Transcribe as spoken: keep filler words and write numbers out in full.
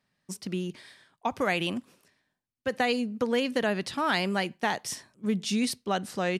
to be operating. But they believe that over time, like that reduced blood flow